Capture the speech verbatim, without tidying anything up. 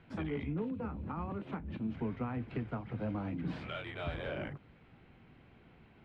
And there's no doubt our attractions will drive kids out of their minds. ninety-nine X.